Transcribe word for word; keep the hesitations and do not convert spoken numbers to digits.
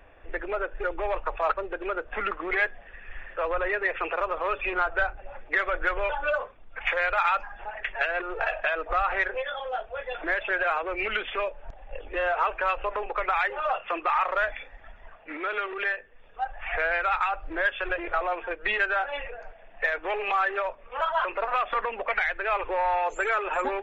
degmada gobolka Faafan degmada Tuluguuleed gobolayada iyo santarada hoos yimaada gaba gabo feeracad el baahir meesha hada muliso halkaas oo dhan ka dhacay sandacarre malowle feeracad meesha la yiraahdo biyada ee golmaayo santarada soo dhan ka dhacay dagaalka oo dagaal hawo